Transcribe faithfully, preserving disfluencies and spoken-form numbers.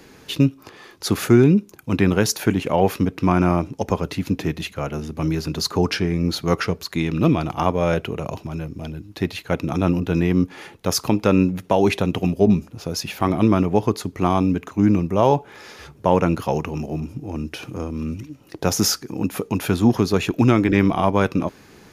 zu füllen und den Rest fülle ich auf mit meiner operativen Tätigkeit. Also bei mir sind das Coachings, Workshops geben, ne, meine Arbeit oder auch meine, meine Tätigkeit in anderen Unternehmen. Das kommt dann, baue ich dann drumrum. Das heißt, ich fange an, meine Woche zu planen mit Grün und Blau, baue dann Grau drumrum. Und ähm, das ist und, und versuche solche unangenehmen Arbeiten auch